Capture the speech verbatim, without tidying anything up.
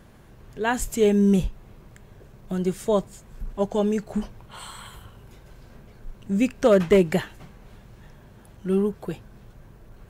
Last year May on the fourth, Okomiku. Victor Dega. Lorukwe.